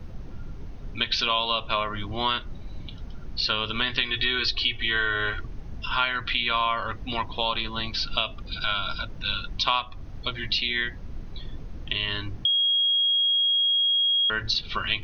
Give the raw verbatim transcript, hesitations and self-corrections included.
mix it all up however you want. So the main thing to do is keep your higher P R or more quality links up uh, at the top of your tier, and words for anchor